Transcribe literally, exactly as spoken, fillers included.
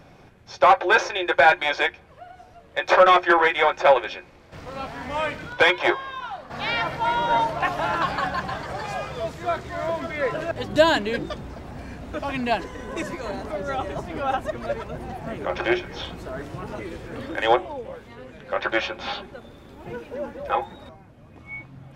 Stop listening to bad music and turn off your radio and television. Turn off your mic. Thank you. It's done, dude. Fucking done. Contributions? Anyone? Contributions? No?